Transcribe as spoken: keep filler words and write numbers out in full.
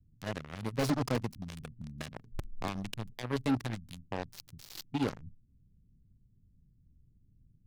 better, and it doesn't look like it's going to get better, um, because everything kind of defaults to steel.